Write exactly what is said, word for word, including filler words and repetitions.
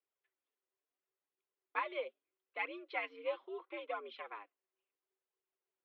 بله، در این جزیره خوک پیدا می شود.